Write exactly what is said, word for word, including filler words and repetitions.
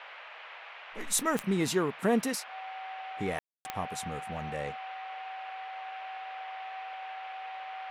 Smurf me as your apprentice? He asked Papa Smurf one day.